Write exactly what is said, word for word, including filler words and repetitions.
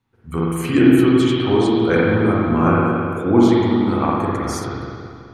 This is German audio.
Wird vierundvierzigtausendeinhundert Mal pro Sekunde abgetastet.